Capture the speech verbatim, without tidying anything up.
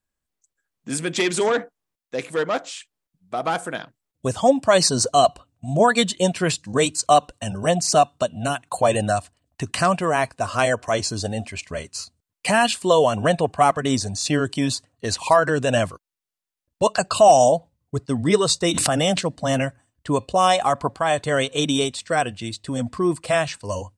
This has been James Orr. Thank you very much. Bye-bye for now. With home prices up, mortgage interest rates up, and rents up, but not quite enough to counteract the higher prices and interest rates, cash flow on rental properties in Syracuse is harder than ever. Book a call with the Real Estate Financial Planner to apply our proprietary eighty-eight strategies to improve cash flow